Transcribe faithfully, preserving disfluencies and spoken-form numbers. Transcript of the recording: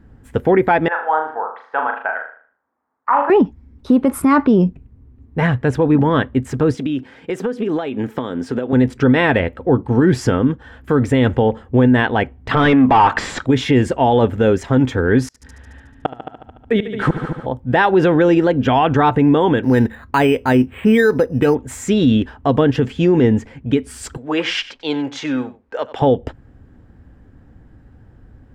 The forty-five minute ones work so much better. I agree. Keep it snappy. Yeah, that's what we want. It's supposed to be it's supposed to be light and fun so that when it's dramatic or gruesome, for example, when that like time box squishes all of those hunters, uh, that was a really like jaw-dropping moment when I, I hear but don't see a bunch of humans get squished into a pulp.